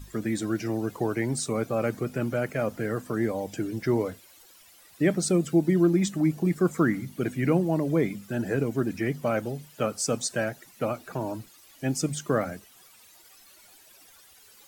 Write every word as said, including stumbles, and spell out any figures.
for these original recordings, so I thought I'd put them back out there for you all to enjoy. The episodes will be released weekly for free, but if you don't want to wait, then head over to jake bible dot substack dot com and subscribe.